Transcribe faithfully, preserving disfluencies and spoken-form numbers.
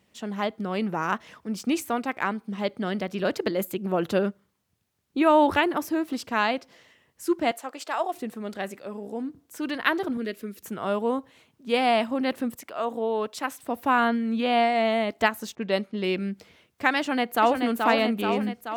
schon halb neun war und ich nicht Sonntagabend um halb neun da die Leute belästigen wollte. Jo, rein aus Höflichkeit. Super, jetzt hocke ich da auch auf den fünfunddreißig Euro rum. Zu den anderen hundertfünfzehn Euro. Yeah, hundertfünfzig Euro, just for fun. Yeah, das ist Studentenleben. Kann man schon nicht saufen und feiern gehen.